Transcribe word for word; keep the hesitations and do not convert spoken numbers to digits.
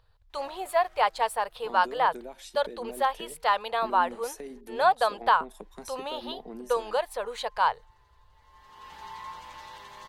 तुम्ही जर त्याच्यासारखे वागलात तर तुमचाही स्टॅमिना वाढून न दमता तुम्हीही डोंगर चढू शकाल.